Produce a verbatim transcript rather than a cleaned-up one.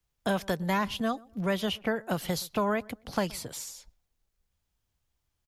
of the National Register of Historic Places.